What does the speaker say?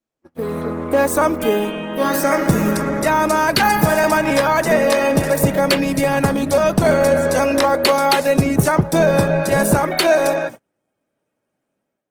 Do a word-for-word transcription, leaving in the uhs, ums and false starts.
Yeah, something, yeah, something. Yeah, my girl for the money all day. Me sick of me bien and me go crazy. Young black boy, I need some pay. Yeah, some pay.